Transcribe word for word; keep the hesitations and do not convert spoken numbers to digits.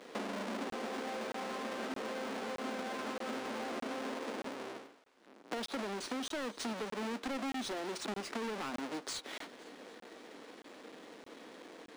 Poštovani slušalci, dobro jutro vam želi Smiljka Jovanović.